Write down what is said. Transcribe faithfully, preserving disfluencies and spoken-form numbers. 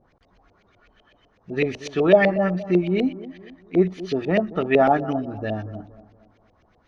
Deg teswiɛin am tiyi i d-tettbin ṭṭbiɛa n umdan.